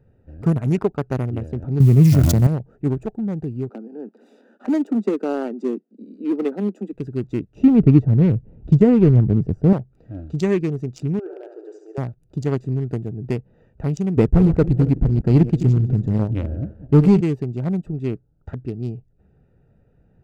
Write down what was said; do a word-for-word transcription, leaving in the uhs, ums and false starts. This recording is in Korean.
그건 아닐 것 같다라는 네. 말씀 방금 전에 해주셨잖아요. 이거 조금만 더 이어가면은 한은 총재가 이제 이번에 한은 총재께서 그 이제 취임이 되기 전에 기자회견이 한 번 있었어요. 네. 기자회견에서 질문을 하나 던졌습니다. 기자가 질문을 던졌는데 당신은 매파입니까 비둘기파입니까 이렇게 질문을 던져요. 네. 여기에 대해서 이제 한은 총재 답변이